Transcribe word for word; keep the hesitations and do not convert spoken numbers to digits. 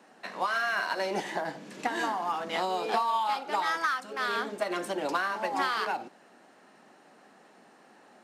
ว่าอะไรนะการหล่อเนี่ยก็น่ารักนะภูมิใจนำเสนอมากเป็นชุดที่แบบ